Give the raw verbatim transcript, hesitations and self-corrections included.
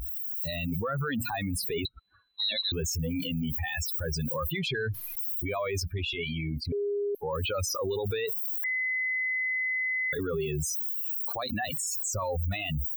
And wherever in time and space you're listening in the past, present, or future, we always appreciate you to for just a little bit. It really is quite nice. So, man,